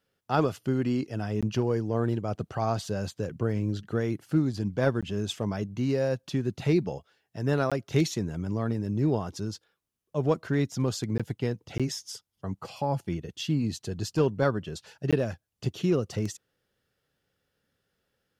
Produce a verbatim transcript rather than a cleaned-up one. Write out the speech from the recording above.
I'm a foodie and I enjoy learning about the process that brings great foods and beverages from idea to the table. And then I like tasting them and learning the nuances of what creates the most significant tastes, from coffee to cheese to distilled beverages. I did a tequila taste.